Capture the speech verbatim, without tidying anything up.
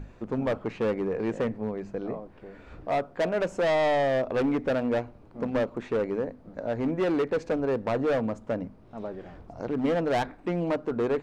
ತುಂಬಾ ಖುಷಿಯಾಗಿದೆ recent movies ಅಲ್ಲಿ. ಕನ್ನಡ ರಂಗಿತರಂಗ ತುಂಬಾ ಖುಷಿಯಾಗಿದೆ. ಹಿಂದಿಯಲ್ಲಿ ಲೇಟೆಸ್ಟ್ ಅಂದ್ರೆ ಬಾಜಿರಾವ್ ಮಸ್ತಾನಿ. ಅದ್ರಲ್ಲಿ ಮೇನ್ ಅಂದ್ರೆ ಆಕ್ಟಿಂಗ್ ಮತ್ತು ಡೈರೆಕ್ಷನ್